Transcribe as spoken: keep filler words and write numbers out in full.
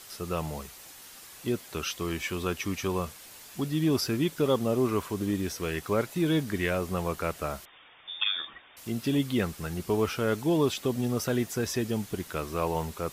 отправиться домой. «Это что еще за чучело?» – удивился Виктор, обнаружив у двери своей квартиры грязного кота. Интеллигентно, не повышая голос, чтобы не насолить соседям, приказал он коту.